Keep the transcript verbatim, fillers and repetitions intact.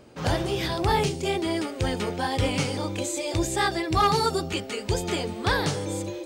Barbie Hawaii tiene un nuevo parejo que se usa del modo que te guste más.